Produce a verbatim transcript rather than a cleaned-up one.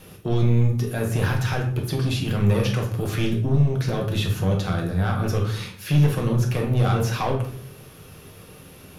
Und äh, sie hat halt bezüglich ihrem Nährstoffprofil unglaubliche Vorteile. Ja? Also viele von uns kennen ja als Haupt